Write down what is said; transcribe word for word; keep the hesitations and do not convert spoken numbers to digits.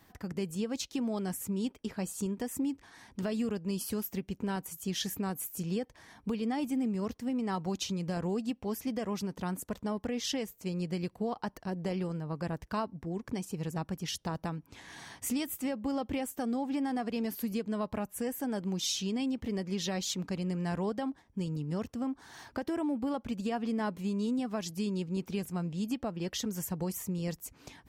когда девочки Мона Смит и Хасинта Смит, двоюродные сестры пятнадцати и шестнадцати лет, были найдены мертвыми на обочине дороги после дорожно-транспортного происшествия недалеко от отдаленного городка Бург на северо-западе штата. Следствие было приостановлено на время судебного процесса над мужчиной, не принадлежащим коренным народам, ныне мертвым, которому было предъявлено обвинение в вождении в нетрезвом виде, повлекшем за собой смерть.